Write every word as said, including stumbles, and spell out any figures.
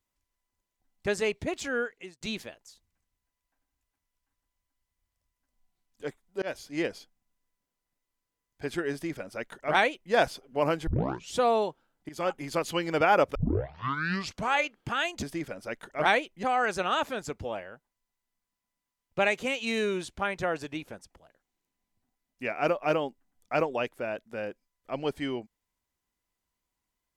Because a pitcher is defense. Yes, he is. Pitcher is defense. I, I, right? Yes, one hundred percent. So he's not he's not swinging the bat up. Pine, Pine is defense. I, I, right? Tar is an offensive player, but I can't use Pine Tar as a defensive player. Yeah, I don't I don't I don't like that that I'm with you